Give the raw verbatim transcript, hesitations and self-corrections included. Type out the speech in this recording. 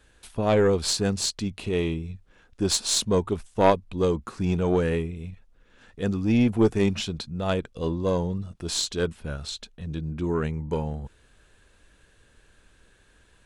Fire of sense decay, this smoke of thought blow clean away, and leave with ancient night alone the steadfast and enduring bone.